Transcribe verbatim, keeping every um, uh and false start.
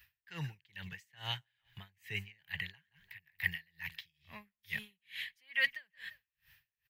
kemungkinan besar mangsanya adalah kanak-kanak lelaki. Okey. Ya. Jadi doktor,